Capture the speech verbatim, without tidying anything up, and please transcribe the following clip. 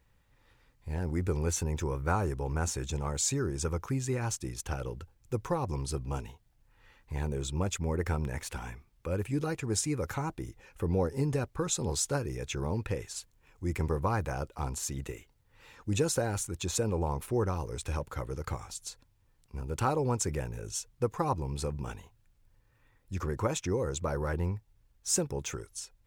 And we've been listening to a valuable message in our series of Ecclesiastes titled, The Problems of Money. And there's much more to come next time. But if you'd like to receive a copy for more in-depth personal study at your own pace, we can provide that on C D. We just ask that you send along four dollars to help cover the costs. Now, the title once again is The Problems of Money. You can request yours by writing Simple Truths,